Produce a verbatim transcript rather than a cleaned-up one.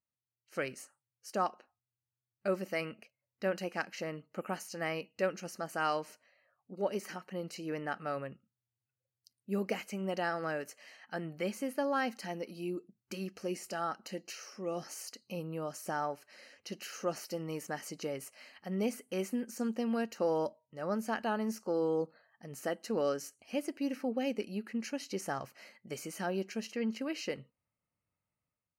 freeze, stop, overthink, don't take action, procrastinate, don't trust myself. What is happening to you in that moment? You're getting the downloads, and this is the lifetime that you deeply start to trust in yourself, to trust in these messages. And this isn't something we're taught. No one sat down in school and said to us, here's a beautiful way that you can trust yourself. This is how you trust your intuition.